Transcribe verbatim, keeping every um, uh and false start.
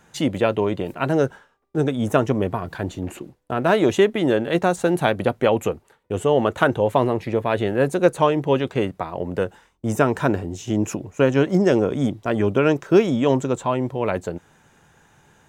气比较多一点啊，那个那个胰脏就没办法看清楚啊。但有些病人，哎、欸，他身材比较标准，有时候我们探头放上去就发现，哎，这个超音波就可以把我们的胰脏看得很清楚，所以就是因人而异。那有的人可以用这个超音波来诊。